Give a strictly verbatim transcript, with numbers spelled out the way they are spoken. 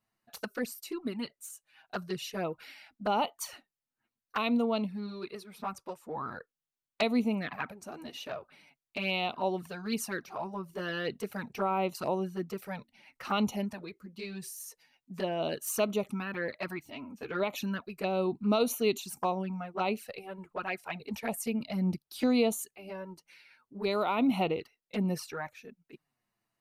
the first two minutes of the show. But I'm the one who is responsible for everything that happens on this show. And all of the research, all of the different drives, all of the different content that we produce, the subject matter, everything, the direction that we go. Mostly it's just following my life and what I find interesting and curious and where I'm headed in this direction.